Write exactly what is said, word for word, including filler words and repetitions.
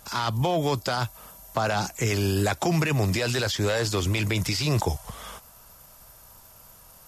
a Bogotá para el, la Cumbre Mundial de las Ciudades dos mil veinticinco.